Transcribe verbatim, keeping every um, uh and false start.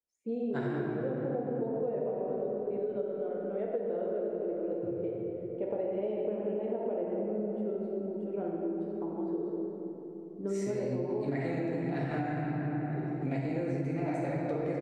Sí, Ajá. tiene como un poco de vampas esos estilos, no, no, no había pensado eso de las películas, porque que aparece, por ejemplo, en esa aparecen muchos, muchos, realmente muchos famosos. Lo mismo le Sí, pasó, imagínate, ajá, imagínate si tienen hasta toques